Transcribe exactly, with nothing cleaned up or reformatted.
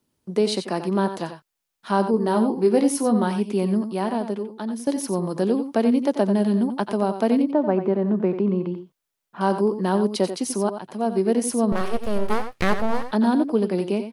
ಉದ್ದೇಶಕ್ಕಾಗಿ ಮಾತ್ರ. ಹಾಗೂ ನಾವು ವಿವರಿಸುವ ಮಾಹಿತಿಯನ್ನು ಯಾರಾದರೂ ಅನುಸರಿಸುವ ಮೊದಲು ಪರಿಣಿತ ತಜ್ಞರನ್ನು ಅಥವಾ ಪರಿಣಿತ ವೈದ್ಯರನ್ನು ಭೇಟಿ ನೀಡಿ. ಹಾಗೂ ನಾವು ಚರ್ಚಿಸುವ ಅಥವಾ ವಿವರಿಸುವ ಮಾಹಿತಿಯಿಂದ ಅನಾನುಕೂಲಗಳಿಗೆ